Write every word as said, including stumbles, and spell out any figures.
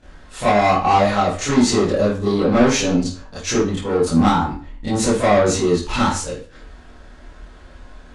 For I have treated of the emotions attributable to man, insofar as he is passive.